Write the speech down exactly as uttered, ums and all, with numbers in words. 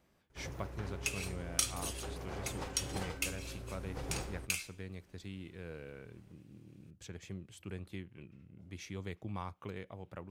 špatně začleňuje a přestože jsou některé příklady, jak na sobě někteří eh, především studenti vyššího věku mákli a opravdu